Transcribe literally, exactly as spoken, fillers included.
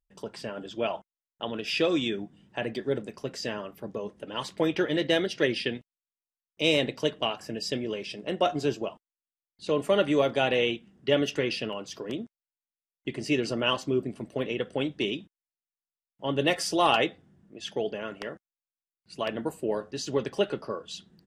click sound as well. I'm going to show you how to get rid of the click sound for both the mouse pointer in a demonstration and a click box in a simulation, and buttons as well. So in front of you I've got a demonstration on screen. You can see there's a mouse moving from point A to point B. On the next slide, let me scroll down here, slide number four, this is where the click occurs.